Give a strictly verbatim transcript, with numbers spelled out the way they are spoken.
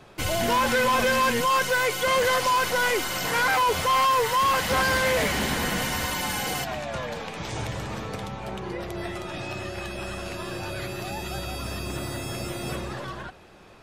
Laundry, laundry, laundry, laundry! Do your laundry! Now go laundry!